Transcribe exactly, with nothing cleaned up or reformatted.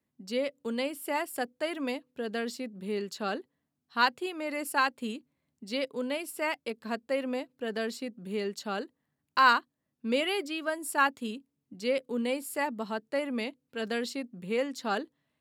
जे उन्नैस सए सत्तरि मे प्रदर्शित भेल छल, हाथी मेरे साथी जे उन्नैस सए एकहत्तरि मे प्रदर्शित भेल छल आ मेरे जीवन साथी जे उन्नैस सए बहत्तरि मे प्रदर्शित भेल छल।